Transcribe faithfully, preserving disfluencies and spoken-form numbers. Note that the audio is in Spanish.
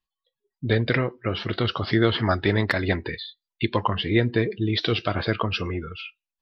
Dentro, los frutos cocidos se mantienen calientes, y por consiguiente listos para ser consumidos.